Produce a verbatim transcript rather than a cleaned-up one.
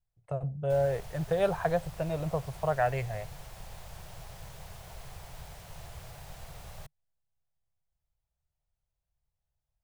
طب آه، انت ايه الحاجات التانية اللي انت بتتفرج عليها يعني؟